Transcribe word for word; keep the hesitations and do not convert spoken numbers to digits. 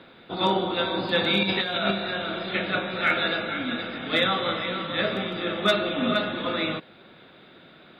قولا سديدا يحفظ أعمالكم ويغفر لكم ذنوبكم ومن